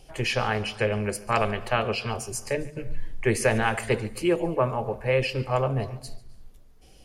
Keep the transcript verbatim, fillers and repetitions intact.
praktische Einstellung des Parlamentarischen Assistenten durch seine Akkreditierung beim Europäischen Parlament.